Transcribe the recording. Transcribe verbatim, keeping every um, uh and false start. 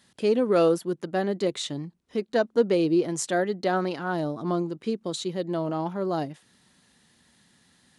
Kate arose with the benediction, picked up the baby, and started down the aisle among the people she had known all her life.